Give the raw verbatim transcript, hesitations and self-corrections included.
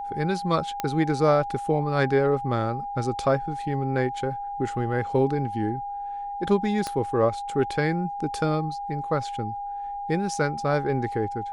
For inasmuch as we desire to form an idea of man as a type of human nature which we may hold in view, it will be useful for us to retain the terms in question, in the sense I have indicated.